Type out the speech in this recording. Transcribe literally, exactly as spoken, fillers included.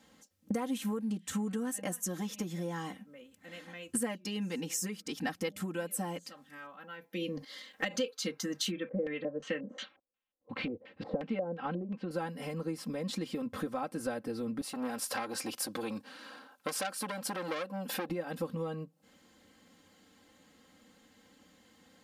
Dadurch wurden die Tudors erst so richtig real. Seitdem bin ich süchtig nach der Tudor-Zeit. Okay, es scheint dir ein Anliegen zu sein, Henrys menschliche und private Seite so ein bisschen mehr ans Tageslicht zu bringen. Was sagst du denn zu den Leuten, für die er einfach nur ein